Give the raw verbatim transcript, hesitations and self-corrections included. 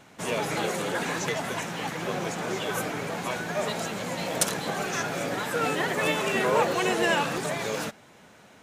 One of them.